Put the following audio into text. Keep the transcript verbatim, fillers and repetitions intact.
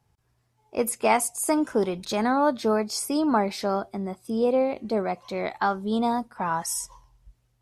Its guests included General George C. Marshall and the theatre director Alvina Krause.